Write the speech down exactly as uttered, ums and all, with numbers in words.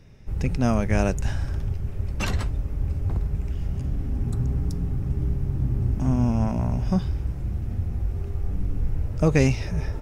I think now I got it. Uh-huh. Okay.